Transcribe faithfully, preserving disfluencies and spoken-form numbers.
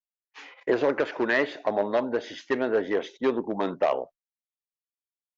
És el que es coneix amb el nom de sistema de gestió documental.